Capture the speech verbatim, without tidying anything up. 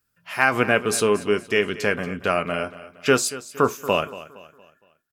have an episode with David Tennant and Donna just for fun.